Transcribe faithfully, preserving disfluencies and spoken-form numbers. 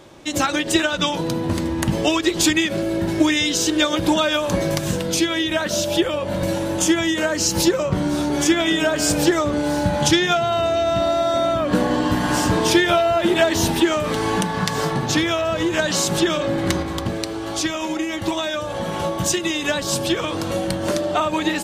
작을지라도 오직 주님 우리의 심령을 통하여 주여 일하십시오. 주여 일하십시오. 주여 일하십시오. 주여 주여 일하십시오. 주여 일하십시오. 주여 우리를 통하여 친히 일하십시오. 아버지